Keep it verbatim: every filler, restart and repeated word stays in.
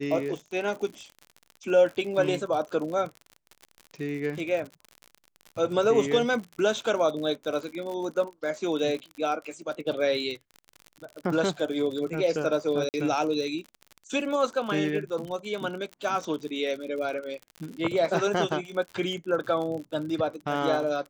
और उससे ना कुछ फ्लर्टिंग वाली ऐसे बात करूंगा। ठीक है ठीक है और मतलब उसको मैं ब्लश करवा दूंगा एक तरह से कि वो एकदम वैसे हो जाए कि यार कैसी बातें कर रहा है ये, ब्लश कर रही होगी ठीक है इस तरह से हो जाएगी, लाल हो जाएगी। फिर मैं उसका माइंड रीड करूंगा कि ये मन में क्या सोच रही है मेरे बारे में, ये ऐसा तो नहीं सोच रही कि मैं क्रीप लड़का हूँ, गंदी बातें यार